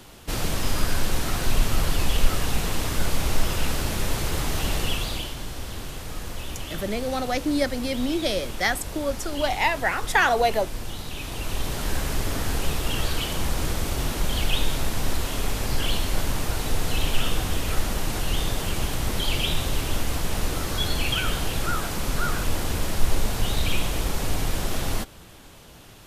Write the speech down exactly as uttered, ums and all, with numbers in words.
If a nigga want to wake me up and give me head, that's cool too, whatever. I'm trying to wake up.